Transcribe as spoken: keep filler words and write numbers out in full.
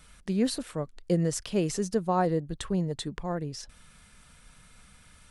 The usufruct in this case is divided between the two parties.